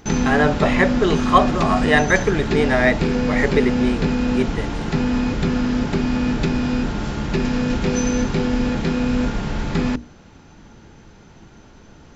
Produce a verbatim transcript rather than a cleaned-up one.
أنا باحب الخضرا، يعني باكل الاتنين عادي، باحب الاتنين جدًا يعني.